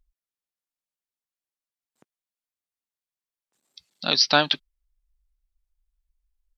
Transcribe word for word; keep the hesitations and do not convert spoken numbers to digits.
Now it's time to